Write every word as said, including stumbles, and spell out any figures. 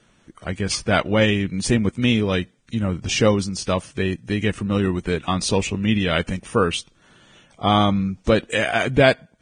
I guess that way. And same with me, like, you know, the shows and stuff, they, they get familiar with it on social media, I think, first. Um, but uh, that